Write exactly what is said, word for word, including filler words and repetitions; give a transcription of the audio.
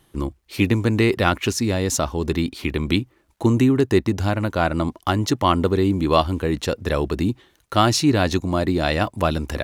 ഹിഡിംബന്റെ രാക്ഷസിയായ സഹോദരി ഹിഡിംബി, കുന്തിയുടെ തെറ്റിദ്ധാരണ കാരണം അഞ്ച് പാണ്ഡവരെയും വിവാഹം കഴിച്ച ദ്രൗപദി, കാശി രാജകുമാരിയായ വലന്ധര.